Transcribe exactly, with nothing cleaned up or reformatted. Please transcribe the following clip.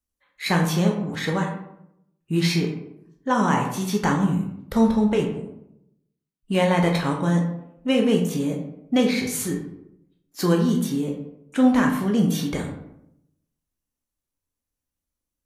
赏钱五十万。于是嫪毐及其党羽通通被捕。原来的朝官魏魏节、内史嗣、左翼节、中大夫令旗等。